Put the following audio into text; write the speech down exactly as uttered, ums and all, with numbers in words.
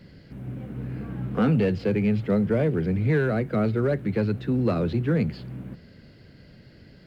I'm dead set against drunk drivers, and here I caused a wreck because of two lousy drinks.